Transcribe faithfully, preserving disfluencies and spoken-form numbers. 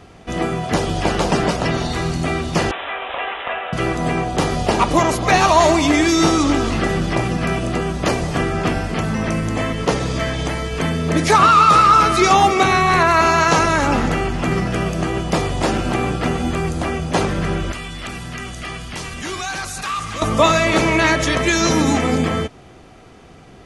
I put a spell on you because you're mine. You better stop the thing that you do.